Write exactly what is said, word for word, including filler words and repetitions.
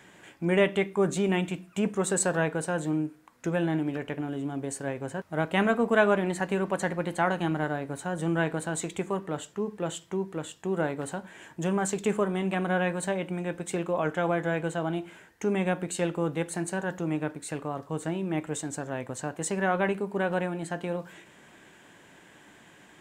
मिडियाटेकको जी ninety T processor रहेको छ जुन twelve nanometre टेक्नोलोजीमा बेस रहेको छ। र क्यामेराको कुरा गर्यो भने साथीहरु पछाडिपट्टि चारवटा क्यामेरा रहेको छ जुन रहेको छ sixty four plus two plus two plus two रहेको छ, जुनमा सिक्सटी फोर मेन क्यामेरा रहेको छ, एट मेगापिक्सलको अल्ट्रा वाइड रहेको छ भने to मेगापिक्सलको depth sensor raw to मेगापिक्सलको अर्को चाहिँ म्याक्रो सेन्सर रहेको छ। त्यसैगरी अगाडिको कुरा गर्यो भने साथीहरु